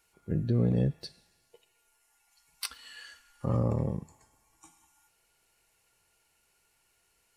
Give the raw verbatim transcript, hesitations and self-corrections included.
we're doing it. Uh,